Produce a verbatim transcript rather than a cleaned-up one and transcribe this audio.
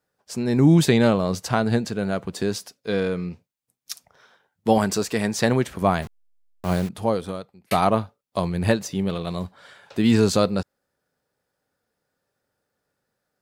sådan en uge senere, eller noget, så tager han hen til den her protest, øhm, hvor han så skal have en sandwich på vejen. Og han tror jo så, at den starter om en halv time eller noget. Det viser sig så, at den er